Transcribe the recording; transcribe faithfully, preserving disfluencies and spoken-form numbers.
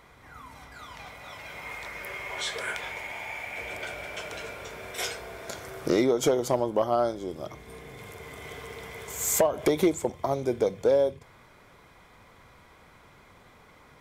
What's that? Yeah, you gotta check if someone's behind you now. Fuck, they came from under the bed.